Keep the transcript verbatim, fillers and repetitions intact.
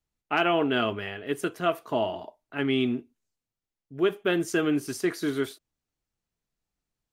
I don't know, man. It's a tough call. I mean, with Ben Simmons, the Sixers are